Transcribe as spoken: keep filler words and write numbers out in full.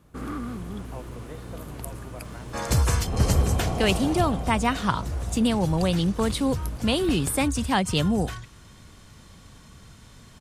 各位听众大家好，今天我们为您播出美语三级跳节目。